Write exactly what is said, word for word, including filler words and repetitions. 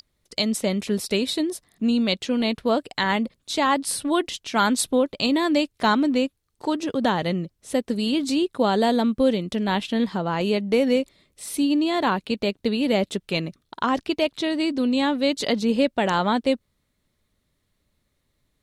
in Central Stations ਨੀ metro network and ਚੈਡਸਵੁੱਡ transport ਇਹਨਾਂ ਦੇ ਕੰਮ ਦੇ ਕੁਝ ਉਦਾਹਰਨ। ਸਤਵੀਰ ਜੀ ਕੁਆਲਾਲੰਪੁਰ ਇੰਟਰਨੈਸ਼ਨਲ ਹਵਾਈ ਅੱਡੇ ਦੇ ਸੀਨੀਅਰ ਆਰਕੀਟੈਕਟ ਵੀ ਰਹਿ ਚੁੱਕੇ ਨੇ। ਆਰਕੀਟੈਕਚਰ ਦੀ ਦੁਨੀਆ ਵਿੱਚ ਅਜਿਹੇ ਪੜਾਵਾਂ ਤੇ